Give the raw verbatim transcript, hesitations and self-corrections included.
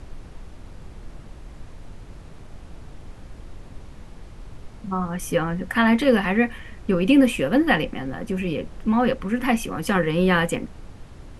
哦，行，看来这个还是有一定的学问在里面的，就是也猫也不是太喜欢像人一样的检